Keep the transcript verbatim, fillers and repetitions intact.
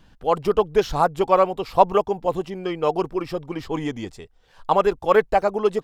পর্যটকদের সাহায্য করার মতো সবরকম পথচিহ্নই নগর পরিষদগুলি সরিয়ে দিয়েছে। আমাদের করের টাকাগুলো যে